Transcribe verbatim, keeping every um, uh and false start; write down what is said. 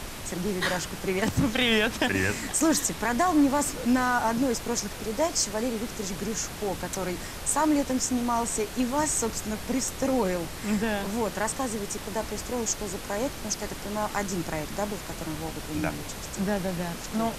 Сергей Ведрашко, привет. Привет. Привет. Слушайте, продал мне вас на одной из прошлых передач Валерий Викторович Гришко, который сам летом снимался и вас, собственно, пристроил. Да. Вот, рассказывайте, куда пристроил, что за проект, потому что, я так понимаю, один проект, да, был, в котором вы оба приняли участие? Да, да, да. Ну,